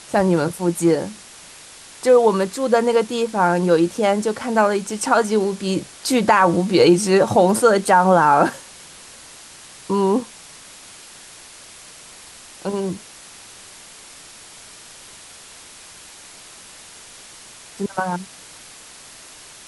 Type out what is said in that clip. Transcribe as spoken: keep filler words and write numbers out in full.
像你们附近，就是我们住的那个地方，有一天就看到了一只超级无比巨大无比的一只红色蟑螂。嗯嗯，真的吗？